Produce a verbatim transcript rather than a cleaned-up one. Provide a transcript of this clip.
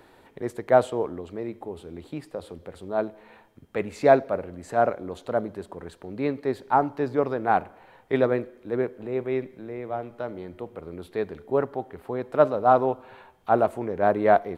En este caso, los médicos legistas o el personal pericial para realizar los trámites correspondientes antes de ordenar el levantamiento, perdone usted, del cuerpo que fue trasladado a la funeraria en